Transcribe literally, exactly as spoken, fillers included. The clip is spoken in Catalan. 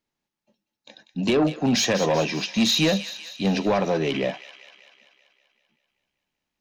Déu conserva la justícia i ens guarda d'ella.